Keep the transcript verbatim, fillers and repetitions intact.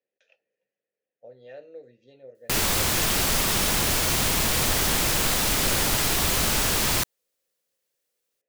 Ogni anno vi viene organizzato